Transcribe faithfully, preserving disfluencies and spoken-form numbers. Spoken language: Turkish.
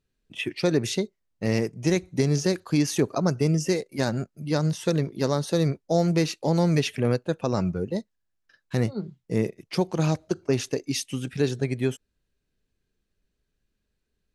Ş- şöyle bir şey. E, direkt denize kıyısı yok ama denize, yani yanlış söyleyeyim, yalan söyleyeyim, on beş on on beş kilometre falan böyle. Hani Hı. e, çok rahatlıkla işte İztuzu plajına gidiyorsun.